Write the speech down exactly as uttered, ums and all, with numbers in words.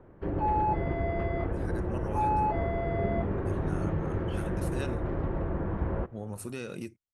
دي حاجات مرة واحدة. احنا هنحدفها له، هو المفروض يت-